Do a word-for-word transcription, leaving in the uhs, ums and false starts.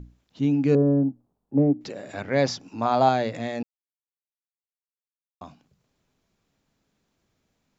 hingga Res Malai and